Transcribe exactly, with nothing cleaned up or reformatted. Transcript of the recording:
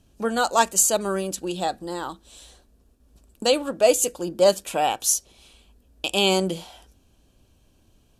were not like the submarines we have now. They were basically death traps. And